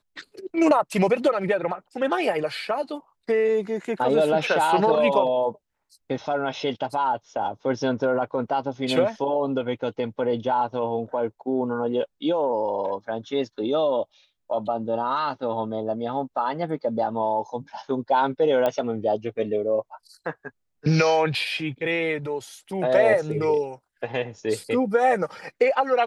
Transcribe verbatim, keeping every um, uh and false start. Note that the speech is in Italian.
Un attimo, perdonami Pietro, ma come mai hai lasciato? Che, che- che Ma cosa è io ho successo? Non ricordo. lasciato per fare una scelta pazza, forse non te l'ho raccontato fino in Cioè? fondo perché ho temporeggiato con qualcuno. non glielo- Io, Francesco, io ho abbandonato come la mia compagna perché abbiamo comprato un camper e ora siamo in viaggio per l'Europa. Non ci credo, Eh sì, stupendo, eh sì. stupendo. E allora,